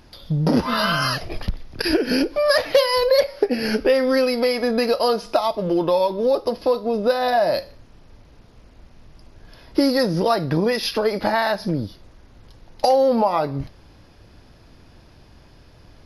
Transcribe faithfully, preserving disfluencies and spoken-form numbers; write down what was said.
Man, they really made this nigga unstoppable, dog. What the fuck was that? He just like glitched straight past me. Oh my